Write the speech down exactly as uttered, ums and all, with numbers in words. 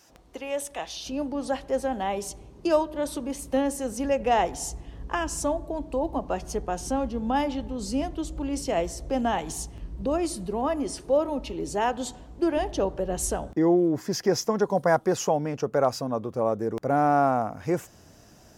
três cachimbos artesanais e outras substâncias ilegais. A ação contou com a participação de mais de duzentos policiais penais. Dois drones foram utilizados durante a operação. Eu fiz questão de acompanhar pessoalmente a operação na Dutra Ladeiro para